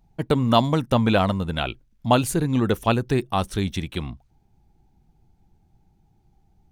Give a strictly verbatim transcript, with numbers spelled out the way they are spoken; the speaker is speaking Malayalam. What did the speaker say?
പോരാട്ടം നമ്മൾ തമ്മിലാണെന്നതിനാൽ മത്സരങ്ങളുടെ ഫലത്തെ ആശ്രയിച്ചിരിക്കും